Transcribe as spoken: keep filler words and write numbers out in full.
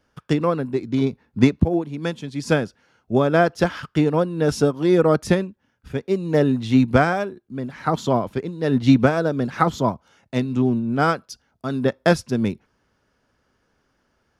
and the, the, the poet he mentions, he says, وَلَا تَحْقِرَنَّ صَغِيرَةً فَإِنَّ الْجِبَالَ مِنْ حَصَى فَإِنَّ الْجِبَالَ مِنْ حَصَى. And do not underestimate